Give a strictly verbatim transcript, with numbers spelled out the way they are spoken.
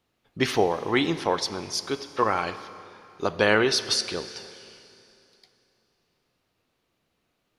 Before reinforcements could arrive, Laberius was killed.